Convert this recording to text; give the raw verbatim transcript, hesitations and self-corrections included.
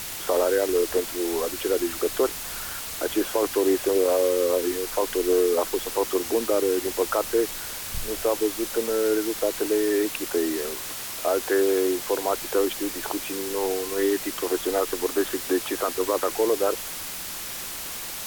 salarial pentru aducerea de jucători. Acest factor, este, un factor a fost un factor bun, dar din păcate nu s-a văzut în rezultatele echipei. Alte informații care știu, discuții, nu, nu e etic profesional să vorbesc de ce s-a întâmplat acolo, dar